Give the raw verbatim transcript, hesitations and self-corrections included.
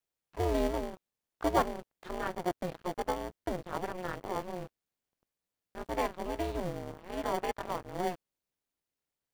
พรุ่งนี้มันก็วันทำงานปกติเขาก็ต้องตื่นเช้าไปทำงานเพราะนักแสดงเขาไม่ได้อยู่ให้เราได้ตลอดเลย